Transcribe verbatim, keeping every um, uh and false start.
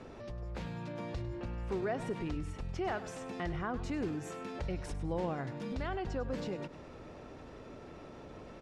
For recipes, tips, and how-tos, explore Manitoba Chicken.